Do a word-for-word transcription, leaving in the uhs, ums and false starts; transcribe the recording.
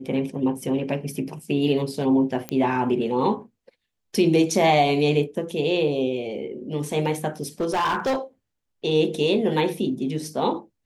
le informazioni, poi questi profili non sono molto affidabili, no? Tu invece mi hai detto che non sei mai stato sposato e che non hai figli, giusto?